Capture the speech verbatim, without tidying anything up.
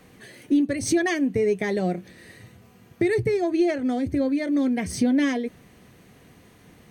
impresionante de calor. Pero este gobierno, este gobierno nacional,